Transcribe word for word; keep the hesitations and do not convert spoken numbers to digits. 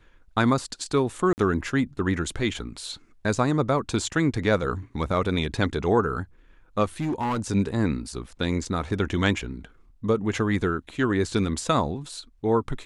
I must still further entreat the reader's patience, as I am about to string together, without any attempted order, a few odds and ends of things not hitherto mentioned, but which are either curious in themselves or peculiar.